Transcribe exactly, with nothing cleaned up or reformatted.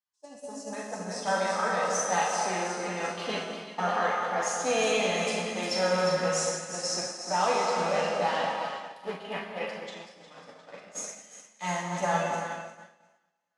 Since this movement was starving artists, that to, you know, keep our art pristine and to preserve this, this value to it that we can't pay attention to the marketplace. And um,